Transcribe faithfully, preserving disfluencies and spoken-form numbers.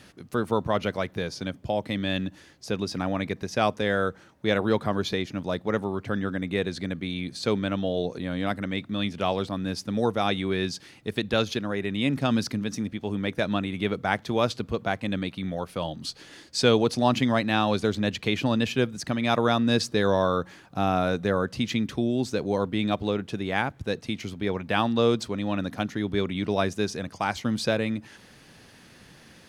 for, for a project like this. And if Paul came in, said, listen, I want to get this out there, we had a real conversation of like, whatever return you're going to get is going to be so minimal, you know, you're not going to make millions of dollars on this. The more value is, if it does generate any income, is convincing the people who make that money to give it back to us to put back into making more films. So what's launching right now is there's an educational initiative that's coming out around this. There are uh, there are teaching tools that are being uploaded to the app that teachers will be able to download, so anyone in the country will be able to utilize this in a classroom setting.